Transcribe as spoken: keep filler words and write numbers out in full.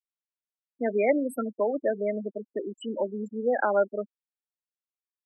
Ja viem, že som coach a viem, že proste učím o výžive, ale proste